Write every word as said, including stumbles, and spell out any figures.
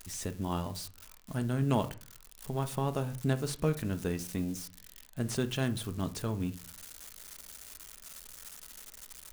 said Myles. "I know not, for my father hath never spoken of these things, and Sir James would not tell me."